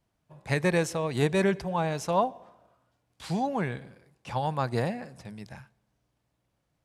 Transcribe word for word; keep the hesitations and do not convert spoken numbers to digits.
베델에서 예배를 통하여서 부흥을 경험하게 됩니다.